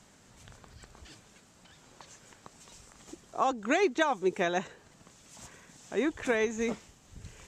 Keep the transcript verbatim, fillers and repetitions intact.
Oh, great job, Michele. Are you crazy?